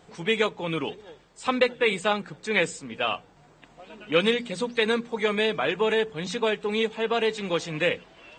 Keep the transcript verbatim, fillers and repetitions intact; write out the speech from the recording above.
구백여 건으로 삼백 배 이상 급증했습니다. 연일 계속되는 폭염에 말벌의 번식 활동이 활발해진 것인데